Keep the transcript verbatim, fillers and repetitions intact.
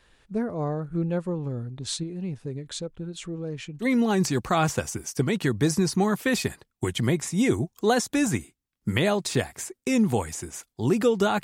There are who never learn to see anything except in its relation. Streamlines your processes to make your business more efficient, which makes you less busy. Mail checks, invoices, legal documents.